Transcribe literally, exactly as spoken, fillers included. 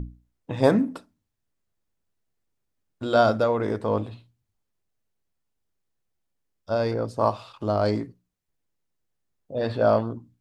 هند. لا، دوري ايطالي. ايوه صح، لعيب. ماشي يا عم.